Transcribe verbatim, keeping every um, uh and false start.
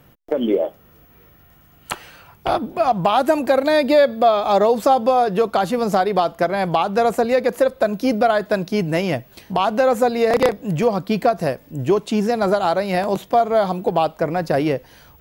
कर लिया है। अब बात हम कर रहे हैं कि रऊफ साहब जो काशिफ अंसारी बात कर रहे हैं, बात दरअसल ये है कि सिर्फ तनकीद बराए तनकीद नहीं है। बात दरअसल ये है कि जो हकीकत है, जो चीज़ें नज़र आ रही हैं उस पर हमको बात करना चाहिए।